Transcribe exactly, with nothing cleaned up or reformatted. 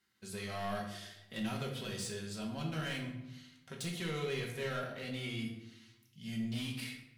as they are in other places. I'm wondering particularly if there are any unique